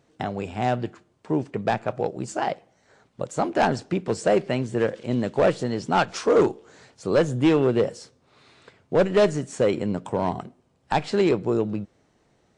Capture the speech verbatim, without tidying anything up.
and we have the proof to back up what we say. But sometimes people say things that are in the question is not true. So let's deal with this. What does it say in the Quran? Actually, it will be